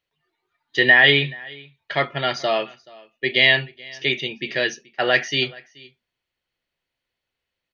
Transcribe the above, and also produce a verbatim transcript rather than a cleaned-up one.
Gennady Karponosov began skating because Alexei